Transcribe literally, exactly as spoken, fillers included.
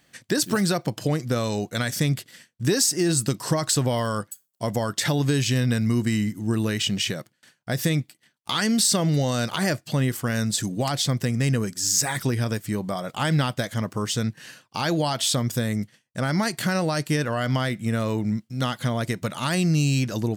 This brings up a point, though, and I think this is the crux of our of our television and movie relationship. I think I'm someone, I have plenty of friends who watch something, they know exactly how they feel about it. I'm not that kind of person. I watch something and I might kind of like it, or I might, you know, not kind of like it, but I need a little